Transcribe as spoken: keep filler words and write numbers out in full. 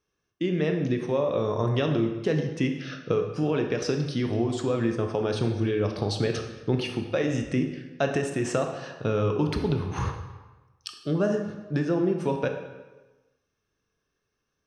Et même des fois euh, un gain de qualité euh, pour les personnes qui reçoivent les informations que vous voulez leur transmettre. Donc il ne faut pas hésiter à tester ça euh, autour de vous. On va désormais pouvoir